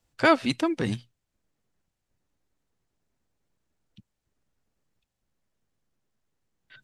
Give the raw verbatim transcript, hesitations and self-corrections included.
Nunca vi também.